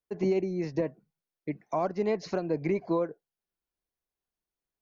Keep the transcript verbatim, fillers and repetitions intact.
Another theory is that it originates from the Greek word